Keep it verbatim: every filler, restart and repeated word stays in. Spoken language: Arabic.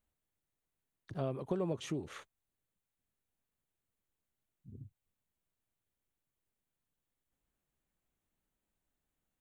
آه، كله مكشوف.